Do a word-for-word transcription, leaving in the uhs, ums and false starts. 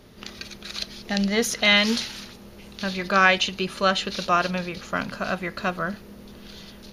And this end of your guide should be flush with the bottom of your front co of your cover.